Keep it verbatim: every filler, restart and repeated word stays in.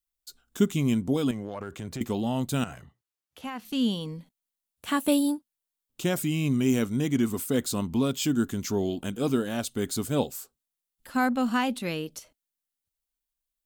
Cooking in boiling water can take a long time. Caffeine. 咖啡因 Caffeine may have negative effects on blood sugar control and other aspects of health. Carbohydrate.